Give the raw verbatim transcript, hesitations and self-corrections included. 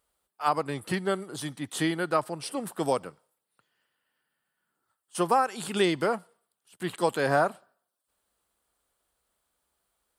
aber den Kindern sind die Zähne davon stumpf geworden. So wahr ich lebe, spricht Gott der Herr,